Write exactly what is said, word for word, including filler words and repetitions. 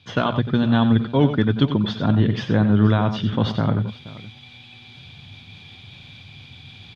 Staten kunnen namelijk ook in de toekomst aan die externe roulatie vasthouden.